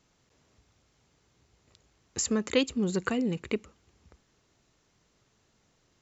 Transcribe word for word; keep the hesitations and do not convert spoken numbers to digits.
смотреть музыкальный клип